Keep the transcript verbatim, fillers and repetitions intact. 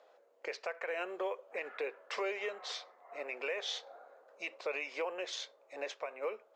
que está creando entre trillions en inglés y trillones en español.